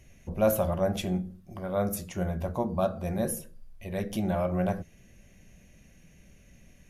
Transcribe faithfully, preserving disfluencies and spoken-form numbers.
Plaza garrantzitsuenetako bat denez, eraikin nabarmenak ditu.